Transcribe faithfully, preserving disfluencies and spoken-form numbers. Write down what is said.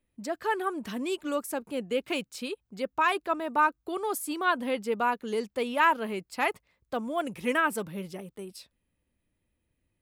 जखन हम धनीक लोकसभकेँ देखैत छी जे पाइ कमयबाक कोनो सीमा धरि जेबाक लेल तैयार रहैत छथि तँ मोन घृणासँ भरि जाइत अछि।